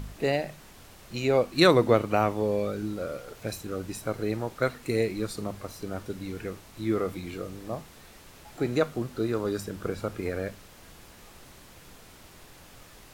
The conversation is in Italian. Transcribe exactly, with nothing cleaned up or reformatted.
Beh, io, io lo guardavo il Festival di Sanremo perché io sono appassionato di Euro- Eurovision, no? Quindi appunto io voglio sempre sapere